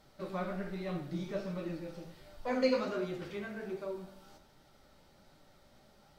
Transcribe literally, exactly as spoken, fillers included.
तो five hundred के लिए हम डी का सिंबल यूज करते हैं, एमडी का मतलब ये फिफ्टीन हंड्रेड लिखा हुआ।